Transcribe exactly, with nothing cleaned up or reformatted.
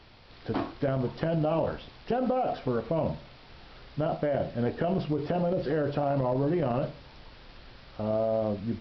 to down to ten dollars. ten bucks for a phone. Not bad. And it comes with ten minutes airtime already on it. Uh, you